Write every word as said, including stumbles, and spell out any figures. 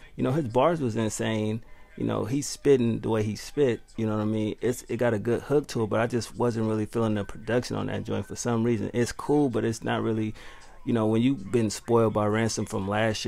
You know, his bars was insane. You know, he's spitting the way he spit, you know what I mean? It's It got a good hook to it, but I just wasn't really feeling the production on that joint for some reason. It's cool, but it's not really, you know, when you've been spoiled by Ransom from last year.